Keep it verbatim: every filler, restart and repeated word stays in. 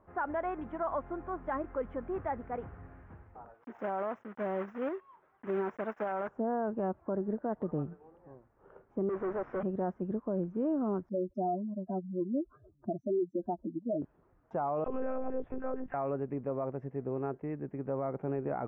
सामने निजर असंतोष जाहिर करिसेंती हिताधिकारी। चाउल सुधाइछि दुई मासर चाउल से गैप करके काटि दे से निजे जते हिग्रा सिग्र कहि जे से चाउल मोरटा भूल घर से निजे काटि दे चाउल चाउल जति दबा के से दोनाती जति दबा के नै